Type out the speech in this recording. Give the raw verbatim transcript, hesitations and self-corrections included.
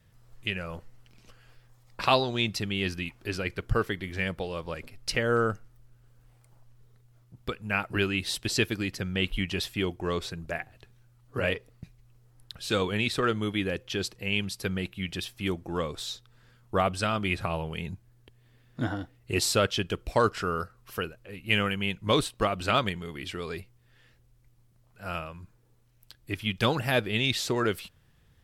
you know, Halloween to me is the is like the perfect example of like terror, but not really specifically to make you just feel gross and bad, right? So any sort of movie that just aims to make you just feel gross, Rob Zombie's Halloween uh-huh. is such a departure for that. You know what I mean? Most Rob Zombie movies, really. Um, if you don't have any sort of